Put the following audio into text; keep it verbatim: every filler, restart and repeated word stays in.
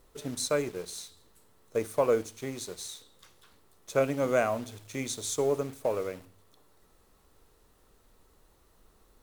heard him say this, they followed Jesus. Turning around, Jesus saw them following